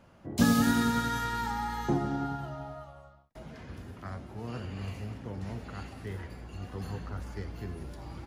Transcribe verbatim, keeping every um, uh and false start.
Agora nós vamos tomar um café. Vamos tomar um café aqui no